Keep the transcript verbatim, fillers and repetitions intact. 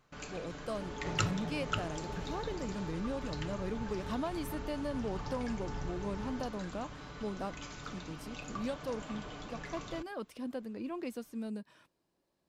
뭐 어떤 단계에 따라 이렇게 해야 된다 이런 매뉴얼이 없나 봐. 이런 거 가만히 있을 때는 뭐 어떤 뭐 뭘 한다던가 뭐 나 그 뭐지 위협적으로 공격할 때는 어떻게 한다든가 이런 게 있었으면은